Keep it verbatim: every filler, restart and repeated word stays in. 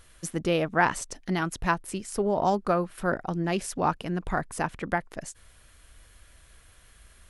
It's the day of rest, announced Patsy, so we'll all go for a nice walk in the parks after breakfast.